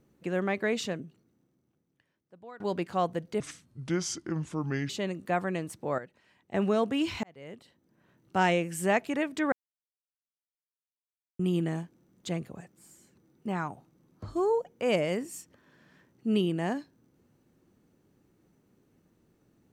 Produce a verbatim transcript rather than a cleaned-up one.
Regular migration. The board will be called the Dif- Disinformation Governance Board and will be headed by Executive Director Nina Jankowicz. Now, who is Nina